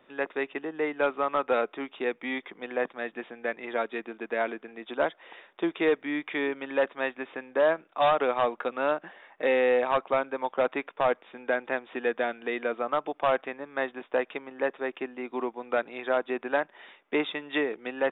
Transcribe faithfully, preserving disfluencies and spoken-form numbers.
Milletvekili Leyla Zana da Türkiye Büyük Millet Meclisi'nden ihraç edildi değerli dinleyiciler. Türkiye Büyük Millet Meclisi'nde Ağrı halkını e, Halkların Demokratik Partisi'nden temsil eden Leyla Zana, bu partinin meclisteki milletvekilliği grubundan ihraç edilen beşinci millet